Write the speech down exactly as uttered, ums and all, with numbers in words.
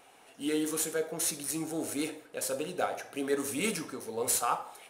E aí você vai conseguir desenvolver essa habilidade. O primeiro vídeo que eu vou lançar